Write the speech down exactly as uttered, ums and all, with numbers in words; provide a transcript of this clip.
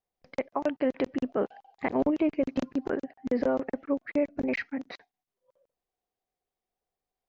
that all guilty people, and only guilty people, deserve appropriate punishments.